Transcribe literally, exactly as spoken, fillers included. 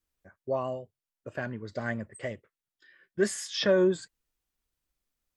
while the family was dying at the Cape. This shows